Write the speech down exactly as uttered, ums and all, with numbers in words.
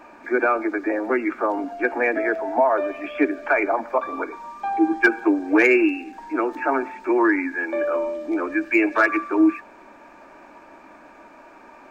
Good, I don't give a damn where you from. Just landed here from Mars. If your shit is tight, I'm fucking with it. It was just the way, you know, telling stories and, um, you know, just being braggadocious.